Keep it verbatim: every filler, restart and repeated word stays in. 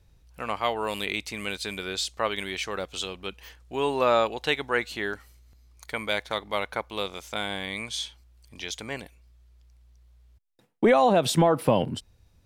I don't know how we're only eighteen minutes into this. Probably going to be a short episode, but we'll uh, we'll take a break here. Come back, talk about a couple other things in just a minute. We all have smartphones.